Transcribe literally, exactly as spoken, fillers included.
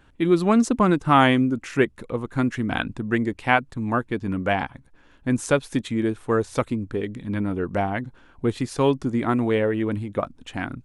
It was once upon a time the trick of a countryman to bring a cat to market in a bag, and substitute it for a sucking pig in another bag, which he sold to the unwary when he got the chance.